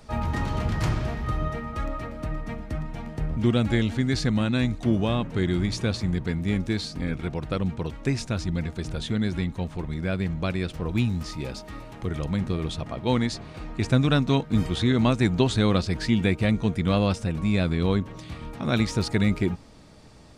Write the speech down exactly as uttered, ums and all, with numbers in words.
Durante el fin de semana en Cuba, periodistas independientes eh, reportaron protestas y manifestaciones de inconformidad en varias provincias por el aumento de los apagones, que están durando inclusive más de doce horas, Exilda, y que han continuado hasta el día de hoy. Analistas creen que